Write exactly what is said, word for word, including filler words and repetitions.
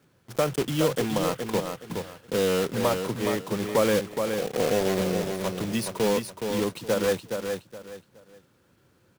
Intanto io e Marco, eh, Marco che, con il quale ho fatto un disco, io chitarra, chitarra, chitarra,